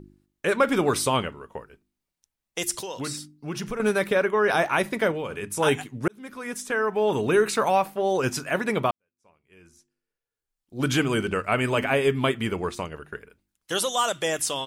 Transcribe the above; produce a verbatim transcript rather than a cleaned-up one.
It might be the worst song ever recorded. It's close. Would, would you put it in that category? I, I think I would. It's like I, rhythmically, it's terrible. The lyrics are awful. It's everything about that song is legitimately the dirt. I mean, like I, it might be the worst song ever created. There's a lot of bad songs